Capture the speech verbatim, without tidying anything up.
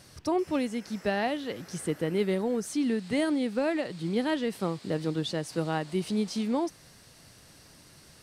Tant pour les équipages qui cette année verront aussi le dernier vol du Mirage F un. L'avion de chasse fera définitivement